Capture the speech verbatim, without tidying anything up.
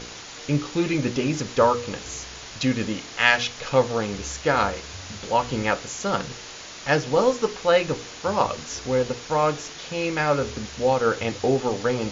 including the days of darkness, due to the ash covering the sky, blocking out the sun, as well as the plague of frogs, where the frogs came out of the water and overran